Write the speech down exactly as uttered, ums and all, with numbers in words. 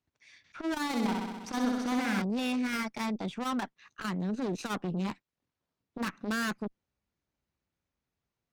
เพื่อนแบบสนุกสนานเฮฮากัน แต่ช่วงแบบอ่านหนังสือสอบ อย่างเงี้ย หนักมากคุณ